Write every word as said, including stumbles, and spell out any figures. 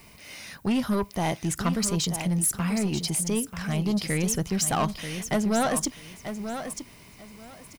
We hope that these conversations can inspire you to stay kind and curious with yourself, as well as to as well as to